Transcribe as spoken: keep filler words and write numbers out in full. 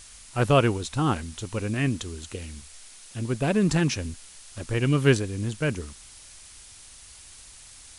I thought it was time to put an end to his game, and with that intention I paid him a visit in his bedroom.